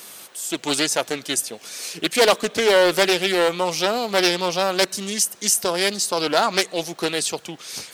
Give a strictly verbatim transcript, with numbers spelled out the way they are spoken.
se poser certaines questions. Et puis alors côté euh, Valérie euh, Mangin, Valérie Mangin, latiniste, historienne, histoire de l'art, mais on vous connaît surtout